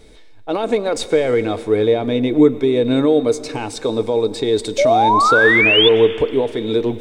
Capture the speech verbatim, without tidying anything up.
And I think that's fair enough, really. I mean, it would be an enormous task on the volunteers to try and say, you know, well, we'll put you off in little